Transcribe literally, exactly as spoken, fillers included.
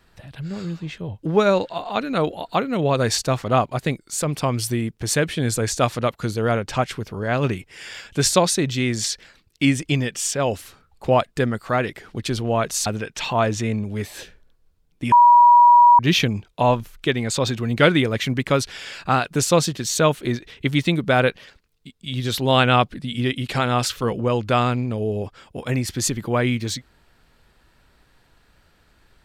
that? I'm not really sure. Well, I don't know. I don't know why they stuff it up. I think sometimes the perception is they stuff it up because they're out of touch with reality. The sausage is is in itself quite democratic, which is why it's that it ties in with the tradition of getting a sausage when you go to the election, because uh, the sausage itself is, if you think about it, you just line up. You, you can't ask for it well done or or any specific way. You just